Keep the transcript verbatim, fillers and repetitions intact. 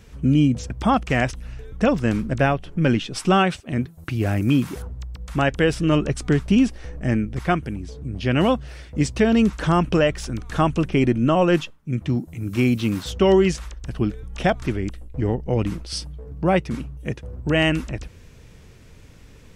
needs a podcast, tell them about Malicious Life and P I Media. My personal expertise, and the company's in general, is turning complex and complicated knowledge into engaging stories that will captivate your audience. Write to me at ran at